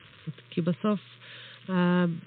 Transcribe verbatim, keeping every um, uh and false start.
כי בסוף